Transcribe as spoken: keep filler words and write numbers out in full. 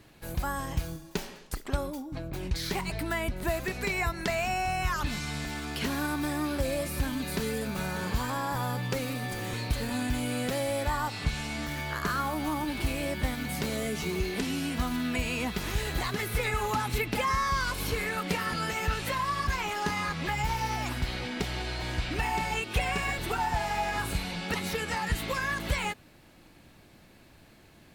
Fight to glow. Checkmate, baby, be a man. Come and listen to my heartbeat. Turn it up. I won't give until you leave on me. Let me see what you got. You got a little darling, let me make it worse. Bet you that it's worth it.